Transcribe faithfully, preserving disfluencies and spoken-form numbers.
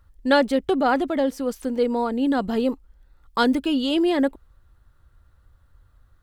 నా జట్టు బాధపడాల్సి వస్తుందేమో అని నా భయం, అందుకే ఏమీ అనకు.